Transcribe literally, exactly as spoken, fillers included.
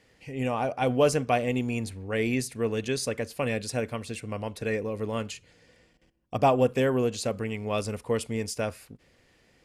you know, I, I wasn't by any means raised religious. Like, it's funny, I just had a conversation with my mom today over lunch about what their religious upbringing was. And of course, me and Steph,